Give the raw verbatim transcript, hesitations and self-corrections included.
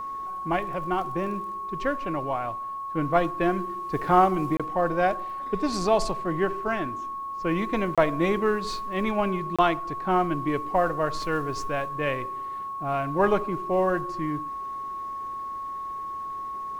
might have not been to church in a while, to invite them to come and be a part of that. But this is also for your friends. So you can invite neighbors, anyone you'd like to come and be a part of our service that day. Uh, and we're looking forward to